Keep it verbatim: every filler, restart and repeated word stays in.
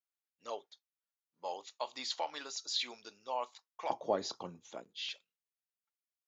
Note, both of these formulas assume the north clockwise convention.